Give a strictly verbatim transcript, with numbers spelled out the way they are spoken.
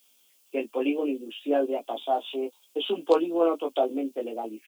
que el polígono industrial de Apasase es un polígono totalmente legalizado.